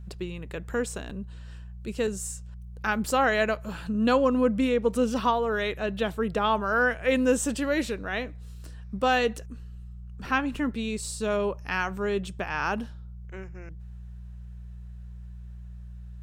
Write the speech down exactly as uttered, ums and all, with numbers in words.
to being a good person, because I'm sorry, I don't, no one would be able to tolerate a Jeffrey Dahmer in this situation, right? But having her be so average bad, mm-hmm.